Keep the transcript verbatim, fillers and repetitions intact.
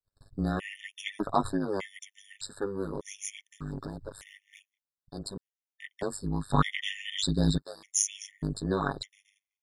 Now, often allowed from rules and grape of and to Elsie will find she goes and tonight.